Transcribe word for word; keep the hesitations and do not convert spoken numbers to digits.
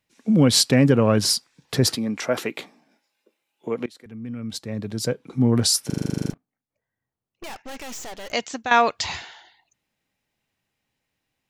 almost standardise testing in traffic, or at least get a minimum standard. Is that more or less the... Yeah, like I said, it's about